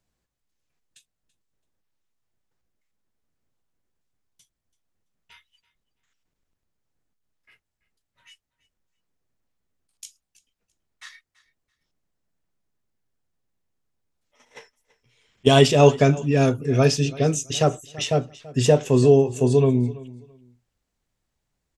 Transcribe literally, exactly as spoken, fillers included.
Ja, ich auch ganz, ja, ich weiß nicht, ganz, ich habe, ich habe, ich habe vor so, vor so einem